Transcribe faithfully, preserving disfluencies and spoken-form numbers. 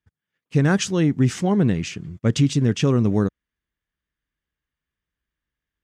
can actually reform a nation by teaching their children the Word of God.